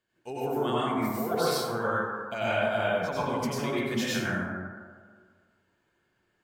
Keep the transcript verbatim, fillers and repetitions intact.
overwhelming force for uh, a public utility commissioner